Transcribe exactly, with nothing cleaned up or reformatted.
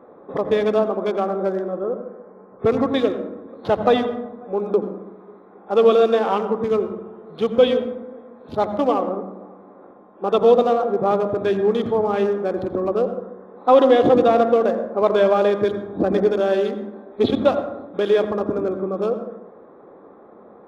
പ്രത്യേകത നമുക്ക് കാണാൻ കഴിയുന്നത് പെൺകുട്ടികൾ ചട്ടയും മുണ്ടും അതുപോലെ തന്നെ ആൺകുട്ടികൾ ജുബ്ബയും ഷർട്ടുമാണ് മതബോധന വിഭാഗത്തിൻ്റെ യൂണിഫോമായി ധരിച്ചിട്ടുള്ളത്. ആ ഒരു വേഷവിധാനത്തോടെ അവർ ദേവാലയത്തിൽ സന്നിഹിതരായി വിശുദ്ധ ബലിയർപ്പണത്തിന് നിൽക്കുന്നത്